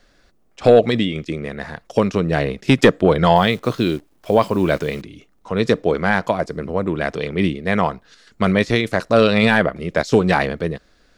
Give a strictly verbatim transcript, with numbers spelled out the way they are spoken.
โชคไม่ดีจริงๆเนี่ยนะฮะคนส่วนใหญ่ที่เจ็บป่วยน้อยก็คือเพราะว่าเขาดูแลตัวเองดีคนที่เจ็บป่วยมากก็อาจจะเป็นเพราะว่าดูแลตัวเองไม่ดีแน่นอนมันไม่ใช่แฟกเตอร์ง่ายๆแบบนี้แต่ส่วนใหญ่มันเป็นอย่าง